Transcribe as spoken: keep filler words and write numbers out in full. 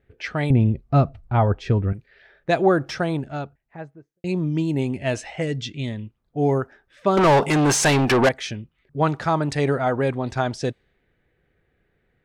training up our children. That word train up has the same meaning as hedge in or funnel in the same direction. One commentator I read one time said,